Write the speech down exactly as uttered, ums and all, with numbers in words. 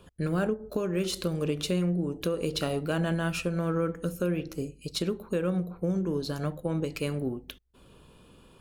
niwe arikukorera ekitongore ky'enguuto ekya Uganda National Road Authority ekirikuhwera omu kuhunduuza n'okwombeka enguuto.